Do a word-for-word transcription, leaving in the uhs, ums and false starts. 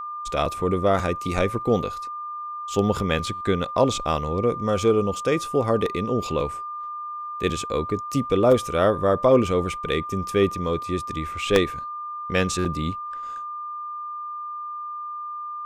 staat voor de waarheid die hij verkondigt. Sommige mensen kunnen alles aanhoren, maar zullen nog steeds volharden in ongeloof. Dit is ook het type luisteraar waar Paulus over spreekt in twee Timotheüs drie vers zeven. Mensen die,